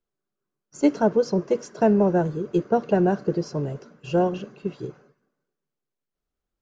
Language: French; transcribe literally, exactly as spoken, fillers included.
Ses travaux sont extrêmement variés et portent la marque de son maître, Georges Cuvier.